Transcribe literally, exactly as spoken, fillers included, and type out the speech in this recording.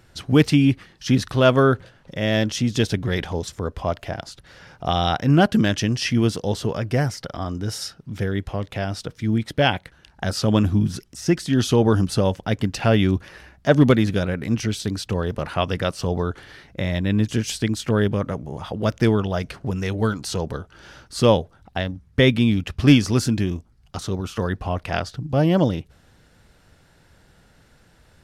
witty, she's clever, and she's just a great host for a podcast. Uh, and not to mention, she was also a guest on this very podcast a few weeks back. As someone who's six years sober himself, I can tell you everybody's got an interesting story about how they got sober and an interesting story about what they were like when they weren't sober. So I'm begging you to please listen to A Sober Story podcast by Emily.